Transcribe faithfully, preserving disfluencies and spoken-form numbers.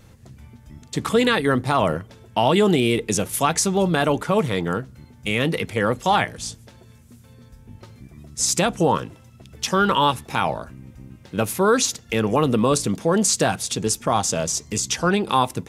To clean out your impeller, all you'll need is a flexible metal coat hanger and a pair of pliers. Step one. Turn off power. The first and one of the most important steps to this process is turning off the